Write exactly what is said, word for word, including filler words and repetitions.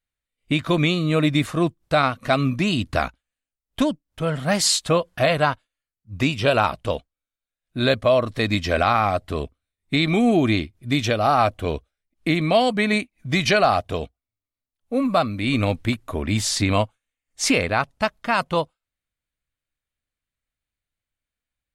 i comignoli di frutta candita. Tutto il resto era di gelato. Le porte di gelato, i muri di gelato, i mobili di gelato. Un bambino piccolissimo si era attaccato